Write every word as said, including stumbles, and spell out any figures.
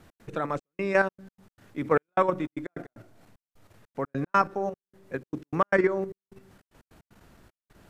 nuestra Amazonía y por el lago Titicaca, por el Napo, el Putumayo,